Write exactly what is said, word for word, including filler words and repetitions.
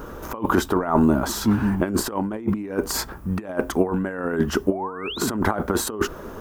focused around this. Mm-hmm. And so maybe it's debt or marriage or some type of social